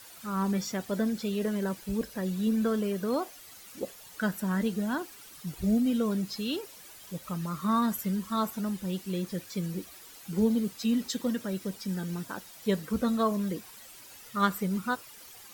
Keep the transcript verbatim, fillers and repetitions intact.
ఆమె శపథం చేయడం ఇలా పూర్తి అయ్యిందో లేదో ఒక్కసారిగా భూమిలోంచి ఒక మహాసింహాసనం పైకి లేచొచ్చింది. భూమిని చీల్చుకొని పైకి వచ్చిందనమాట. అత్యద్భుతంగా ఉంది ఆ సింహ